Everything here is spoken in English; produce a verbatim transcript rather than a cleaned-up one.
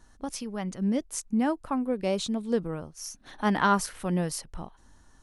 but he went amidst no congregation of liberals and asked for no support.